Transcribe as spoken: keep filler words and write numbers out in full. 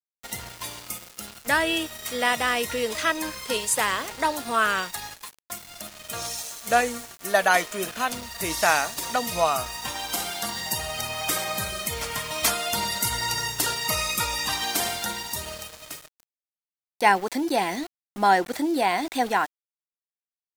Đây là đài truyền thanh thị xã Đông Hòa. Đây là đài truyền thanh thị xã Đông Hòa. Chào quý thính giả, mời quý thính giả theo dõi